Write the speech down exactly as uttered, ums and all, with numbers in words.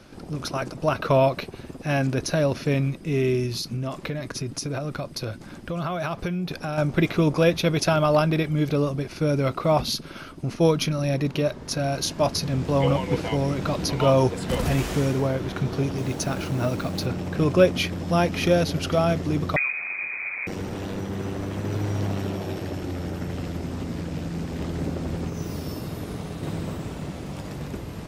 looks like the Black Hawk, and the tail fin is not connected to the helicopter. Don't know how it happened. Um, pretty cool glitch. Every time I landed it moved a little bit further across. Unfortunately I did get uh, spotted and blown up before it got to go any further, where it was completely detached from the helicopter. Cool glitch. Like, share, subscribe, leave a comment.